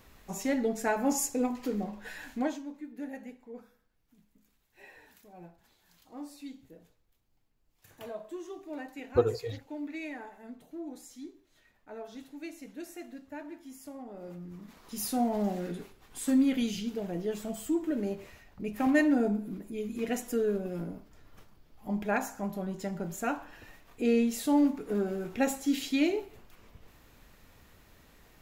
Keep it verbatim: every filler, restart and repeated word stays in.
Donc ça avance lentement. Moi je m'occupe de la déco. Voilà. Ensuite, alors toujours pour la terrasse, voilà, okay. Pour combler un, un trou aussi. Alors j'ai trouvé ces deux sets de tables qui sont euh, qui sont euh, semi-rigides, on va dire, ils sont souples, mais mais quand même euh, ils, ils restent euh, en place quand on les tient comme ça. Et ils sont euh, plastifiés.